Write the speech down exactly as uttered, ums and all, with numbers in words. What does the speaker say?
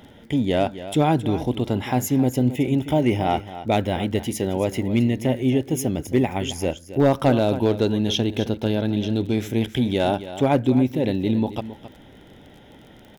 تعد خطوة حاسمة في إنقاذها بعد عدة سنوات من نتائج اتسمت بالعجز. وقال غوردون إن شركة الطيران الجنوب أفريقية تعد مثالا للمقاومة